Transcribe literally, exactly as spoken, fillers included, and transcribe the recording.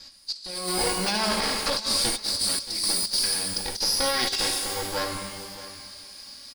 So now we've got to talk about my sequence, and it's a very straightforward one.